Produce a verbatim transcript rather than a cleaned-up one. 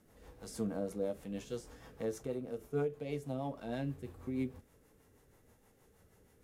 as soon as Leia finishes. He's getting a third base now, and the creep